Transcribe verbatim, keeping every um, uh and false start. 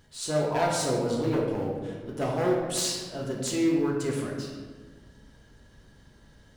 So also was Leopold, but the hopes of the two were different.